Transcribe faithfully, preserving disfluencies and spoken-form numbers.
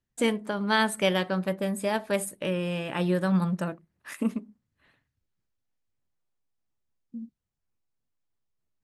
Siento más que la competencia pues eh, ayuda un montón.